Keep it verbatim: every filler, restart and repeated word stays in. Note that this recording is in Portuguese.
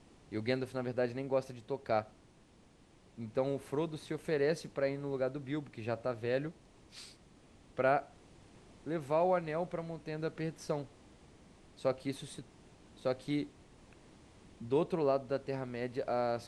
E o Gandalf, na verdade, nem gosta de tocar. Então o Frodo se oferece pra ir no lugar do Bilbo, que já tá velho, pra levar o anel pra Montanha da Perdição. Só que isso se... Só que do outro lado da Terra-média as